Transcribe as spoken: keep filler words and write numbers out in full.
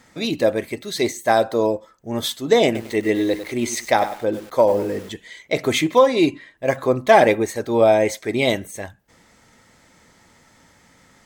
vita, perché tu sei stato uno studente del Chris Cappell College. Ecco, ci puoi raccontare questa tua esperienza?